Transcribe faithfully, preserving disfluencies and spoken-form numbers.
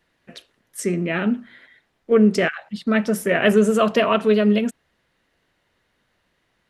zehn Jahren. Und ja, ich mag das sehr. Also, es ist auch der Ort, wo ich am längsten